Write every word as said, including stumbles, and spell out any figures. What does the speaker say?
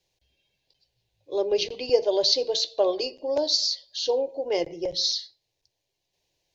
La majoria de les seves pel·lícules són comèdies.